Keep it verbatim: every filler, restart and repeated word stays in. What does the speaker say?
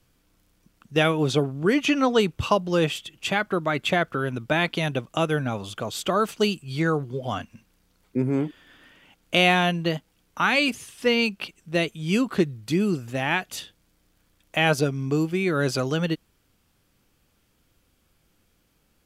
that was originally published chapter by chapter in the back end of other novels called Starfleet Year One. Mm-hmm. And I think that you could do that as a movie or as a limited